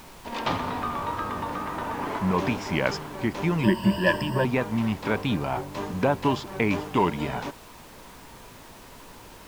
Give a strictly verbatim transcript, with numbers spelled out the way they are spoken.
Noticias, gestión legislativa y administrativa, datos e historia.